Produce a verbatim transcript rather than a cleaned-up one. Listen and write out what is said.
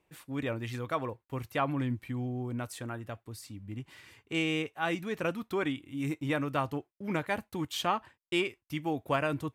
Fury hanno deciso, cavolo, portiamolo in più nazionalità possibili, e ai due traduttori gli, gli hanno dato una cartuccia e tipo quarantotto